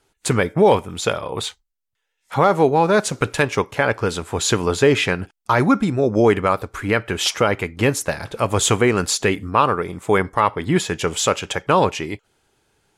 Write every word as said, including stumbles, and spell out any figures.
to make more of themselves. However, while that's a potential cataclysm for civilization, I would be more worried about the preemptive strike against that of a surveillance state monitoring for improper usage of such a technology.